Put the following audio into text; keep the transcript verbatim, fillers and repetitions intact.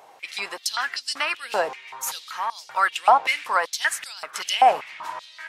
make you the talk of the neighborhood. So call or drop in for a test drive today.